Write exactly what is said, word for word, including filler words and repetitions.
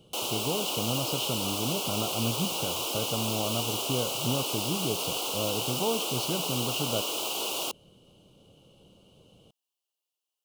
Иголочка, но она совершенно незаметна, она, она гибкая, поэтому она в руке гнется и двигается. Эта иголочка и сверху небольшой датчик.